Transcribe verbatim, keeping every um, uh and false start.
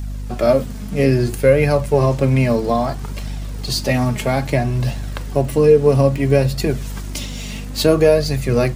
about. It is very helpful, helping me a lot to stay on track, and hopefully it will help you guys too. So guys, if you like